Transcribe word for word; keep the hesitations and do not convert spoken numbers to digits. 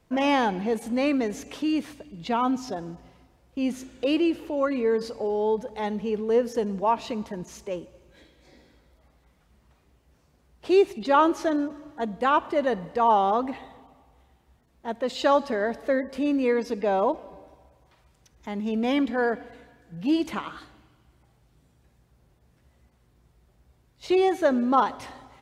Man, his name is Keith Johnson. He's eighty-four years old and he lives in Washington State. Keith Johnson adopted a dog at the shelter thirteen years ago, and he named her Geeta. She is a mutt.